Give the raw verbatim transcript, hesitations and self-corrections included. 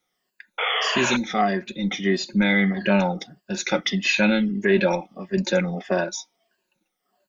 Season five introduced Mary McDonnell as Captain Shannon Vidal of Internal Affairs.